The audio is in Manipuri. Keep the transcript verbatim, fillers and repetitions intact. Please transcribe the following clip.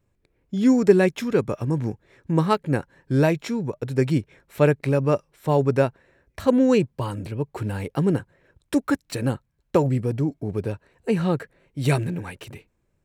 ꯌꯨꯗ ꯂꯥꯏꯆꯨꯔꯕ ꯑꯃꯕꯨ ꯃꯍꯥꯛꯅ ꯂꯥꯏꯆꯨꯕ ꯑꯗꯨꯗꯒꯤ ꯐꯔꯛꯂꯕ ꯐꯥꯎꯕꯗ ꯊꯃꯣꯏ ꯄꯥꯟꯗ꯭ꯔꯕ ꯈꯨꯟꯅꯥꯏ ꯑꯃꯅ ꯇꯨꯀꯠꯆꯅ ꯇꯧꯕꯤꯕꯗꯨ ꯎꯕꯗ ꯑꯩꯍꯥꯛ ꯌꯥꯝꯅ ꯅꯨꯡꯉꯥꯏꯈꯤꯗꯦ ꯫